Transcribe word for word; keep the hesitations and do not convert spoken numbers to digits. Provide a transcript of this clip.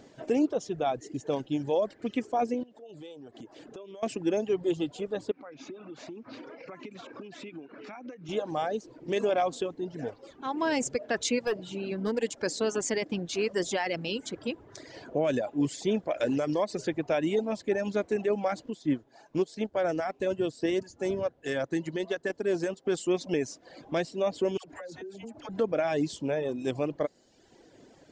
trinta cidades que estão aqui em volta, porque fazem um convênio aqui. Então, nosso grande objetivo é ser parceiro, sim, para que eles consigam, cada dia mais, melhorar o seu atendimento. Há uma expectativa de o número de pessoas a serem atendidas diariamente aqui? Olha, o Sim, na nossa secretaria, nós queremos atender o máximo possível. No Sim Paraná, até onde eu sei, eles têm um atendimento de até trezentas pessoas por mês. Mas se nós formos parceiros, a gente pode dobrar isso, né? Levando para